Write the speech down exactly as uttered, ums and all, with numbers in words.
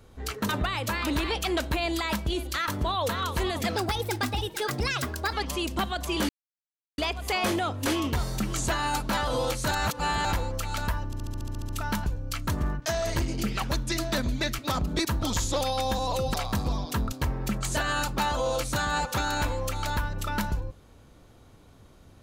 Alright, we living in the pen like East Apple. Sinners everywhere, sympathy to blight. Poverty, poverty, let's say no. Mm. Sapa, oh Sapa. Hey, what did they make my people so? Sapa, oh Sapa.